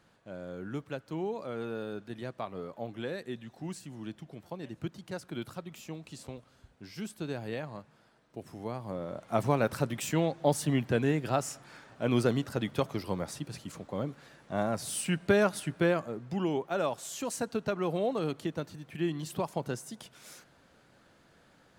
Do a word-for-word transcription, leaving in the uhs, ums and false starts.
euh, le plateau. Euh, Delia parle anglais et du coup, si vous voulez tout comprendre, il y a des petits casques de traduction qui sont juste derrière pour pouvoir euh, avoir la traduction en simultané grâce à nos amis traducteurs que je remercie parce qu'ils font quand même un super, super boulot. Alors, sur cette table ronde qui est intitulée « Une histoire fantastique »,